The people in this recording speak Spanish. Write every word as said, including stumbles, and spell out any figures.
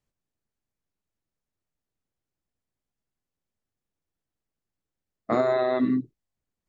Am,